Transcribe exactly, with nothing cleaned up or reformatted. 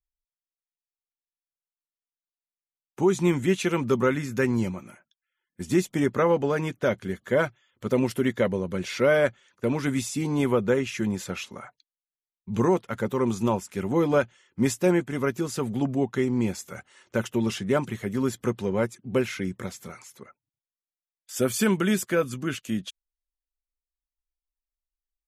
Поздним вечером добрались до Немана. Здесь переправа была не так легка, потому что река была большая, к тому же весенняя вода еще не сошла. Брод, о котором знал Скирвойло, местами превратился в глубокое место, так что лошадям приходилось проплывать большие пространства. Совсем близко от Збышки